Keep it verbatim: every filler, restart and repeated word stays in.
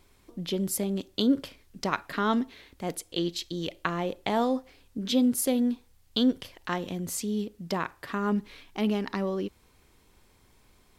ginseng inc dot com. That's H E I L, Ginseng Inc, I N C dot com. And again, I will leave